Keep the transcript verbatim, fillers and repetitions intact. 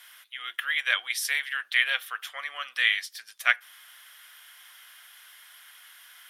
You agree that we save your data for twenty-one days to detect...